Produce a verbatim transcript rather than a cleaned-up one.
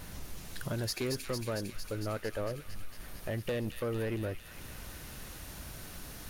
On a scale from one for not at all and ten for very much.